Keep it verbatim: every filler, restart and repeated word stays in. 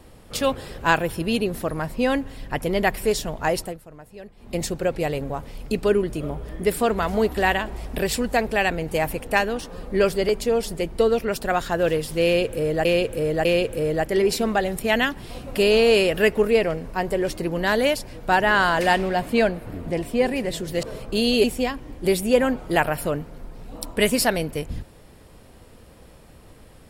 a recibir información, a tener acceso a esta información en su propia lengua. Y por último, de forma muy clara, resultan claramente afectados los derechos de todos los trabajadores de, eh, la, eh, la, eh, la televisión valenciana que recurrieron ante los tribunales para la anulación del cierre y de sus derechos. Y les dieron la razón, precisamente.